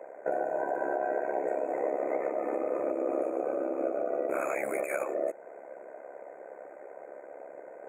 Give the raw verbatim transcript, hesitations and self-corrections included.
Oh, here we go.